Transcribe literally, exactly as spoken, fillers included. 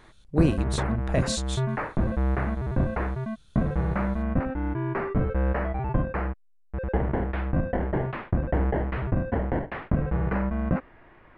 weeds and pests.